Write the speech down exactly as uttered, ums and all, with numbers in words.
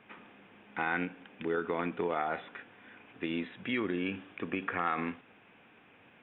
and we're going to ask this beauty to become